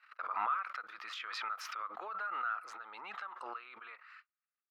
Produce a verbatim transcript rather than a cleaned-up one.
марта две тысячи восемнадцатого года на знаменитом лейбле